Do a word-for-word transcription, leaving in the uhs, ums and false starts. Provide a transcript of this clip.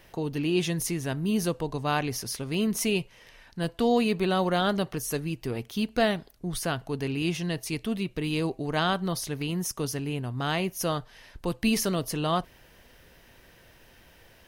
ko udeleženci za mizo pogovarjali s Slovenci. Nato je bila uradna predstavitev ekipe, vsak udeleženec je tudi prejel uradno slovensko zeleno majico, podpisano celotno.